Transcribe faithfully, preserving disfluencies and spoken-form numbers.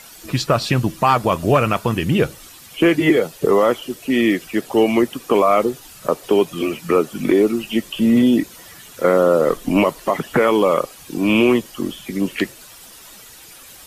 que está sendo pago agora na pandemia? Seria. Eu acho que ficou muito claro a todos os brasileiros de que uh, uma parcela muito significativa